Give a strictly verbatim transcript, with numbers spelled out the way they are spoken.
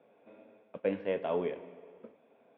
Apa yang saya tahu ya.